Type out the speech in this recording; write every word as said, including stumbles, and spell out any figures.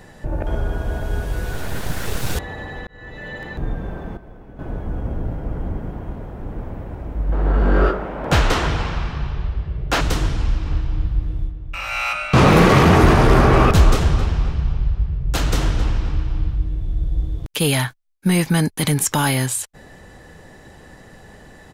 Kia, movement that inspires.